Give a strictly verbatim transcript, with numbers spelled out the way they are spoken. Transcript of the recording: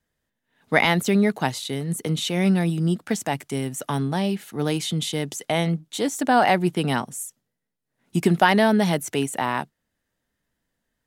We're answering your questions and sharing our unique perspectives on life, relationships, and just about everything else. You can find it on the Headspace app,